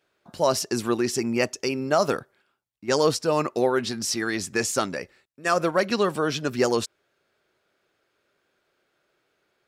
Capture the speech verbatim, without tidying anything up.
Plus is releasing yet another Yellowstone Origin series this Sunday. Now, the regular version of Yellowstone